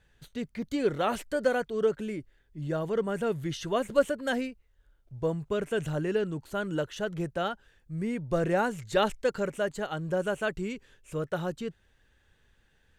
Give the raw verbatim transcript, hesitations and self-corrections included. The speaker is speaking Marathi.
ती किती रास्त दरात उरकली यावर माझा विश्वास बसत नाही! बंपरचं झालेलं नुकसान लक्षात घेता मी बऱ्याच जास्त खर्चाच्या अंदाजासाठी स्वतःची